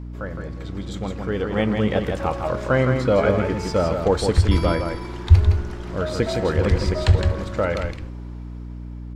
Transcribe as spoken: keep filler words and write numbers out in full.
frame it, because we just want to create it randomly at the top of our frame. So I think it's uh, four sixty by, or six forty, I think it's six forty. Let's try it.